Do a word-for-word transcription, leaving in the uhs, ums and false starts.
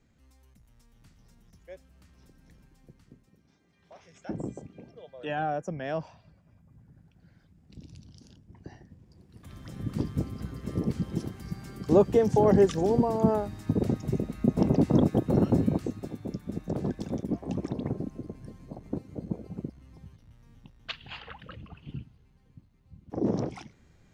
Good. What is that? Yeah, that's a male. Looking for his woman.